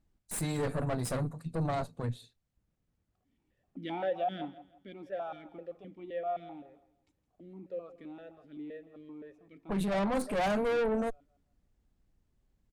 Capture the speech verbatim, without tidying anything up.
Sí, de formalizar un poquito más, pues. Ya, ya, pero o sea, ¿cuánto tiempo llevan juntos, quedando, saliendo? Es Pues importante. llevamos quedando unos